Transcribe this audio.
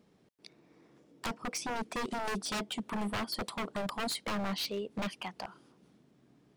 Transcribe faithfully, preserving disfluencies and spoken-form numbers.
À proximité immédiate du boulevard se trouve un grand supermarché Mercator.